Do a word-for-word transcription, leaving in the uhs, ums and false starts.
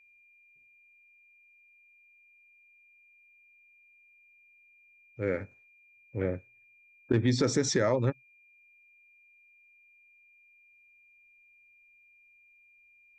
É, é. Serviço essencial, né?